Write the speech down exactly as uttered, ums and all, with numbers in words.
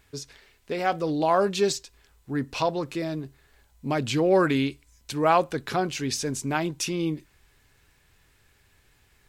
They have the largest Republican majority throughout the country since nineteen